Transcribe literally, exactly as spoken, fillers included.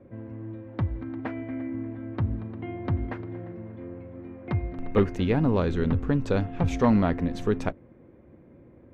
Both the analyzer and the printer have strong magnets for attaching.